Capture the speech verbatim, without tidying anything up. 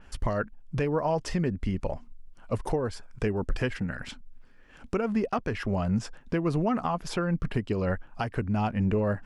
this part, they were all timid people. Of course, they were petitioners. But of the uppish ones, there was one officer in particular I could not endure.